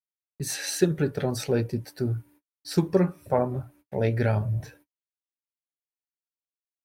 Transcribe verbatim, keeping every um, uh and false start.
is simply translated to "super fun playground".